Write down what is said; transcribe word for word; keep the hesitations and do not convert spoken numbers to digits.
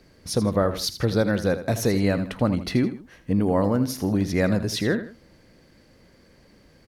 some of our presenters at S A E M twenty-two in New Orleans, Louisiana this year.